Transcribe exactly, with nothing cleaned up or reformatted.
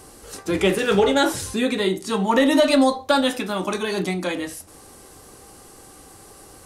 というわけで全部盛ります。というわけで一応盛れるだけ盛ったんですけども、これくらいが限界です。